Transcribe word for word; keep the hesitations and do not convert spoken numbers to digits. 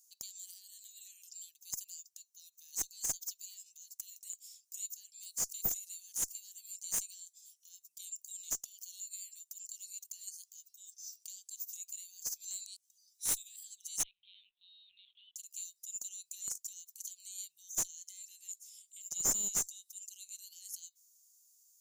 इसको ओपन करोगे तो गाइस आप